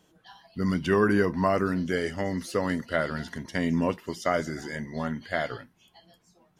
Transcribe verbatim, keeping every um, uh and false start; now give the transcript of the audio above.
The majority of modern-day home sewing patterns contain multiple sizes in one pattern.